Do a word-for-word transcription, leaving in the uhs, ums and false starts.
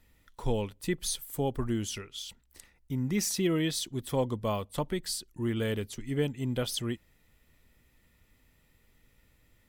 called Tips for Producers. In this series, we talk about topics related to event industry.